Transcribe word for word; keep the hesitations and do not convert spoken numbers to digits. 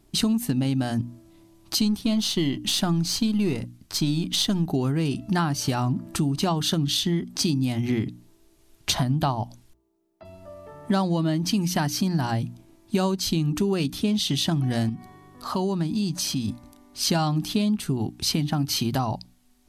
兄姊妹们，今天是圣希略及圣果瑞纳祥主教圣师纪念日，晨祷。让我们静下心来，邀请诸位天使圣人和我们一起向天主献上祈祷。